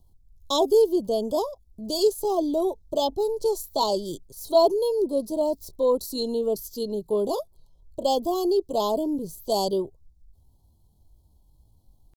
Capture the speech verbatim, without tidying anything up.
అదేవిధంగా దేశాల్లో ప్రపంచ స్థాయి స్వర్ణిమ్ గుజరాత్ స్పోర్ట్స్ యూనివర్సిటీని కూడా ప్రధాని ప్రారంభిస్తారు.